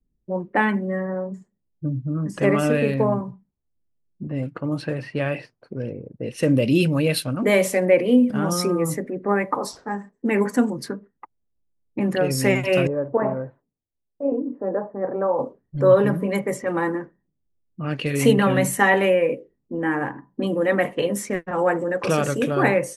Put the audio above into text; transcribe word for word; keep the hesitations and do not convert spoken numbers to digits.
montañas, Ujú, un hacer tema ese de, tipo de, ¿cómo se decía esto? De, de senderismo y eso, ¿no? de senderismo, sí, Ah, ese tipo de cosas me gusta mucho. qué bien, está Entonces, pues divertido. sí, suelo hacerlo todos los Ujú. fines de semana. Ah, qué Si bien, no qué me bien. sale nada, ninguna emergencia o alguna cosa Claro, así, claro. pues